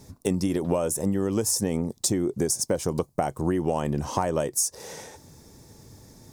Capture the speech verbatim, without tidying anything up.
Indeed it was, and you were listening to this special Look Back, Rewind and Highlights.